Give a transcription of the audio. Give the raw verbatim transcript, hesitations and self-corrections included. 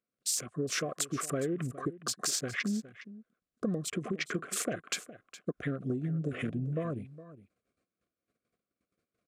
Several shots were fired in quick succession, the most of which took effect, apparently in the head and body.